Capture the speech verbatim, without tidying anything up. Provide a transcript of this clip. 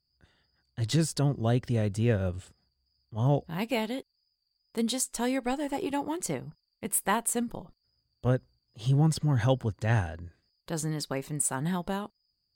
I just don't like the idea of, well... I get it. Then just tell your brother that you don't want to. It's that simple. But he wants more help with Dad. Doesn't his wife and son help out?